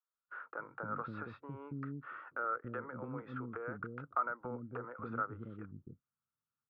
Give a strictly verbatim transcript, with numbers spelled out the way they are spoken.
ten, ten rozcestník, jde mi o můj subjekt, anebo jde mi o zdraví dítěte.